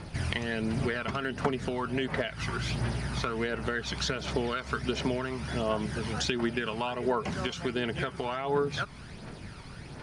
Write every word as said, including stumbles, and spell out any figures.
and we had one hundred twenty-four new captures. So we had a very successful effort this morning. Um, as you can see, we did a lot of work just within a couple hours. Yep.